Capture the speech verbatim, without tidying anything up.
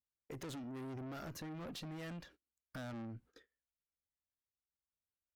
it doesn't really matter too much in the end. Um,